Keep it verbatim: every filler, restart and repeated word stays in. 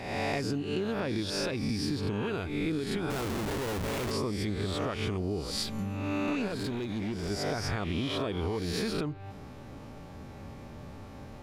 as an innovative safety system winner in the two thousand twelve Excellence in Construction Awards. We hope to meet with you to discuss how the insulated hoarding system